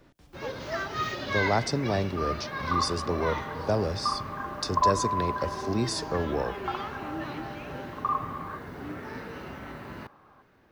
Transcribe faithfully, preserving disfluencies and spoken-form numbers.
The Latin language uses the word "vellus" to designate a fleece or wool.